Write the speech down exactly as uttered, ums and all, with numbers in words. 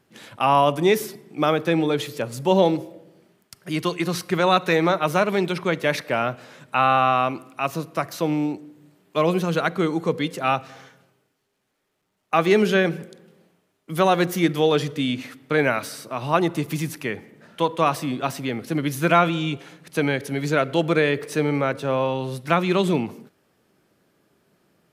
A dnes máme tému lepší vzťah s Bohom. Je to, je to skvelá téma a zároveň trošku aj ťažká. A, a to, tak som rozmýšľal, že ako ju uchopiť. A, a viem, že veľa vecí je dôležitých pre nás. A hlavne tie fyzické. To, to asi, asi vieme. Chceme byť zdraví, chceme, chceme vyzerať dobre, chceme mať o, zdravý rozum.